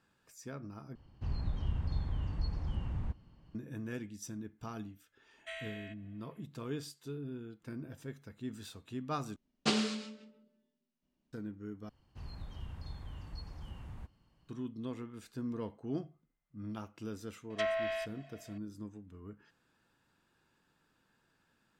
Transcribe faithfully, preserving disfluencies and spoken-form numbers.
Akcja na energii, ceny paliw. No i to jest ten efekt takiej wysokiej bazy. Ceny były bardzo trudno, żeby w tym roku na tle zeszłorocznych cen te ceny znowu były